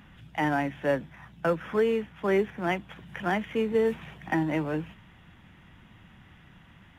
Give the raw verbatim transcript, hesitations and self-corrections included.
And I said, oh, please, please, can I, can I see this? And it was